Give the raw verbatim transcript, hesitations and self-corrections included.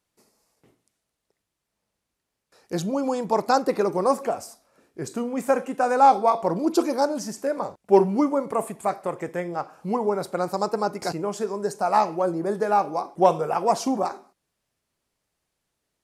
Es muy muy importante que lo conozcas. Estoy muy cerquita del agua, por mucho que gane el sistema, por muy buen profit factor que tenga, muy buena esperanza matemática, si no sé dónde está el agua, el nivel del agua, cuando el agua suba,